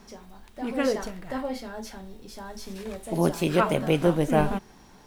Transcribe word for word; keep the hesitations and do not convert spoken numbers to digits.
讲吗？待会想，待会想要抢你，想要请你也再讲。我姐就得背都背上。